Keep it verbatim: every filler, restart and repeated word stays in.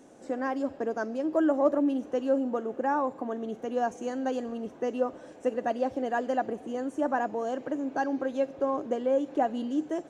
funcionarios, pero también con los otros ministerios involucrados, como el Ministerio de Hacienda y el Ministerio Secretaría General de la Presidencia, para poder presentar un proyecto de ley que habilite